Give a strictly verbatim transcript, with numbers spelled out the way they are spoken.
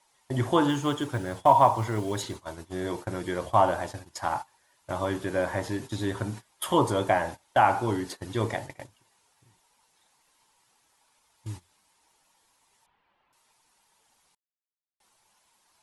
你或者是说，就可能画画不是我喜欢的，就是我可能觉得画的还是很差，然后就觉得还是就是很挫折感大过于成就感的感觉。嗯